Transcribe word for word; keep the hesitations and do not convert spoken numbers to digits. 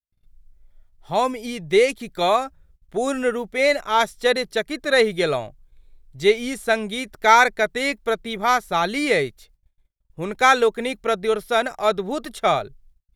हम ई देखि कऽ पूर्णरूपेण आश्चर्यचकित रहि गेलहुँ जे ई सङ्गीतकार कतेक प्रतिभाशाली अछि। हुनका लोकनिक प्रदर्शन अद्भुत छल।